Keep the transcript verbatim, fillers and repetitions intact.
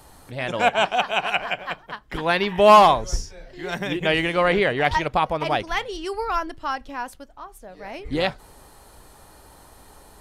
Handle it. Glenny Balls. You, no, you're going to go right here. You're actually going to pop on the and mic. Glenny, you were on the podcast with Asa, right? Yeah.